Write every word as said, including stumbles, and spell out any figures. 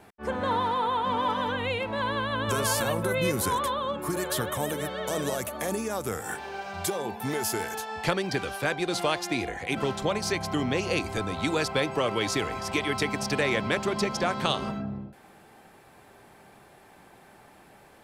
The Sound of Music. Critics are calling it unlike any other. Don't miss it. Coming to the fabulous Fox Theater, April twenty-sixth through May eighth in the U S Bank Broadway series. Get your tickets today at Metrotix dot com.